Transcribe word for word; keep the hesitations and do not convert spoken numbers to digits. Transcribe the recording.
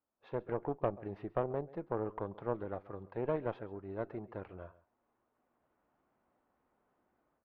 Se preocupan principalmente por el control de la frontera y la seguridad interna.